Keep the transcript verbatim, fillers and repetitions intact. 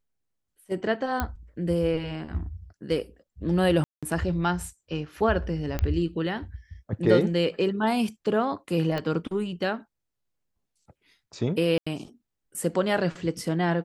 Se trata de, de uno de los mensajes más eh, fuertes de la película, Ok, donde el maestro, que es la tortuguita, sí, eh, se pone a reflexionar